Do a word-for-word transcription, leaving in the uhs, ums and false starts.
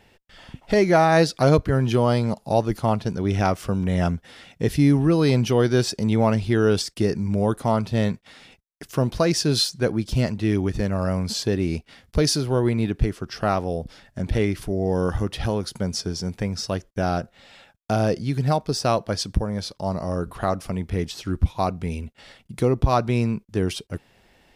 Hey guys, I hope you're enjoying all the content that we have from NAMM. If you really enjoy this and you want to hear us get more content from places that we can't do within our own city, places where we need to pay for travel and pay for hotel expenses and things like that, uh, you can help us out by supporting us on our crowdfunding page through Podbean. You go to Podbean, there's a